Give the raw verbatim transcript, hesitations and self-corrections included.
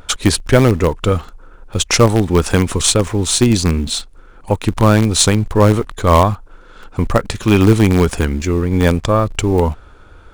His piano doctor has travelled with him for several seasons, occupying the same private car and practically living with him during the entire tour.